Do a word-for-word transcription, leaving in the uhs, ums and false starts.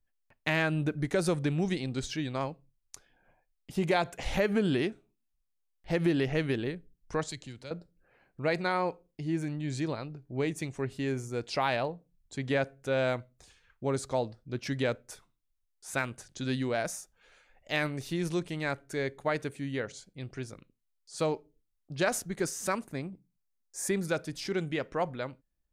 And because of the movie industry, you know, he got heavily, heavily, heavily prosecuted. Right now, he's in New Zealand waiting for his uh, trial to get uh, what is called, that you get sent to the U S. And he's looking at uh, quite a few years in prison. So just because something seems that it shouldn't be a problem,